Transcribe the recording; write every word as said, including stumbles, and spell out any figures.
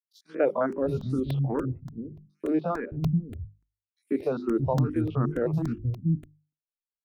Yeah, I'm artists in support. Let me tell you. Because the Republicans are apparently